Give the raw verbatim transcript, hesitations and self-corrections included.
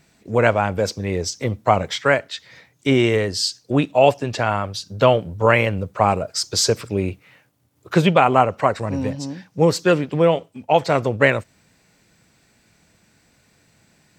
whatever our investment is in Product Stretch, is we oftentimes don't brand the product specifically because we buy a lot of products around mm-hmm. events. We don't, we don't oftentimes don't brand them.